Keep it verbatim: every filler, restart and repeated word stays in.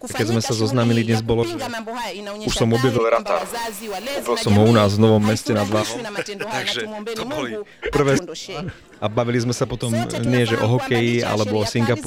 Keď sme sa zoznámili, dnes bolo, že už som objavil Ratar. Bol som ho u nás v Novom Meste nad Váhom. Takže to boli prvé a bavili sme sa potom nie že o hokeji alebo o Singapúre,